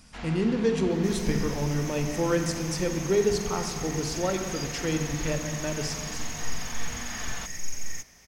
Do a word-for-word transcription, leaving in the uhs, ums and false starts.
An individual newspaper owner might, for instance, have the greatest possible dislike for the trade in patent medicines.